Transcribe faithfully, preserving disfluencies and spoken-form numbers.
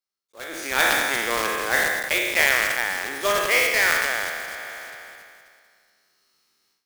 So I can see I can see going in there. Takedown. He's going to takedown.